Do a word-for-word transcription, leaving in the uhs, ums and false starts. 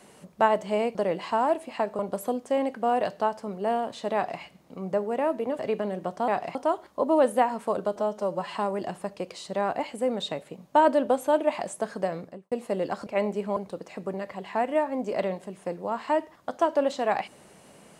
بعد هيك قدر الحار في حال كون بصلتين كبار قطعتهم لشرائح مدورة بنفس تقريبا البطاطا، وبوزعها فوق البطاطا وبحاول افكك الشرائح زي ما شايفين. بعد البصل رح استخدم الفلفل الاخضر، عندي هون انتم بتحبوا النكهة الحارة، عندي قرن فلفل واحد قطعته لشرائح.